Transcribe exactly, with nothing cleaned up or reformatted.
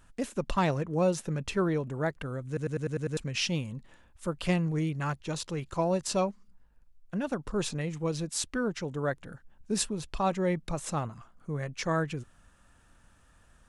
If the pilot was the material director of this machine, for can we not justly call it so? Another personage was its spiritual director. This was Padre Passanha, who had charge of